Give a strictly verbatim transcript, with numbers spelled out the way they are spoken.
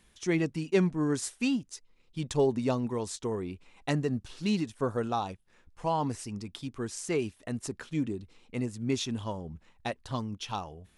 straight at the Emperor's feet. He told the young girl's story and then pleaded for her life, promising to keep her safe and secluded in his mission home at Tung Chau.